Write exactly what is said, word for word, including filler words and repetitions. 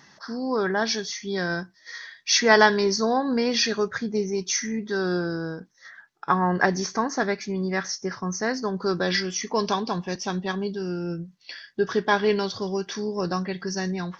coup, euh, là, je suis, euh, je suis à la maison, mais j'ai repris des études euh, en, à distance avec une université française. Donc, euh, bah, je suis contente, en fait. Ça me permet de, de préparer notre retour dans quelques années en